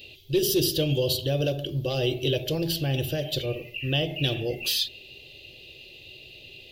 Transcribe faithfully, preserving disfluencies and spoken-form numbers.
This system was developed by electronics manufacturer Magnavox.